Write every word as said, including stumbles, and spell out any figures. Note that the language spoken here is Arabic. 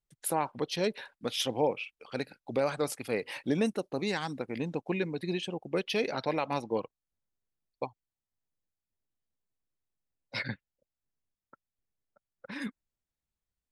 سبع كوبايات شاي ما تشربهاش، خليك كوبايه واحده بس كفايه، لان انت الطبيعي عندك اللي انت كل ما تيجي تشرب كوبايه شاي هتولع معاها سجاره. صح.